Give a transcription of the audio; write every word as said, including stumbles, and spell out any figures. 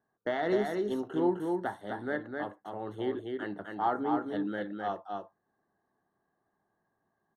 Paris includes the helmet of Thornhill and the farming helmet of